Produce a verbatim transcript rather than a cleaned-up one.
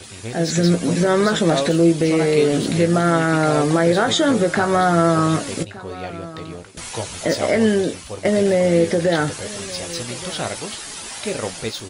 אז זה ממש ממש תלוי במה אירע שם וכמה... אין, אין, אתה יודע.